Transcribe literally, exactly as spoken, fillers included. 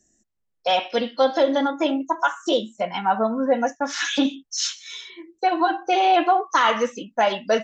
É, por enquanto eu ainda não tenho muita paciência, né? Mas vamos ver mais pra frente se eu vou ter vontade, assim, pra ir. Mas